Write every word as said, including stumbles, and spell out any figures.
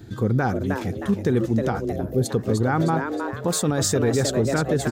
Ricordarvi che tutte le puntate di questo programma possono essere riascoltate su